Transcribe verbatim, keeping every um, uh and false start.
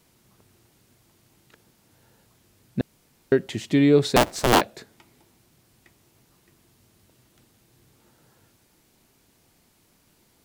Now to Studio Set Select.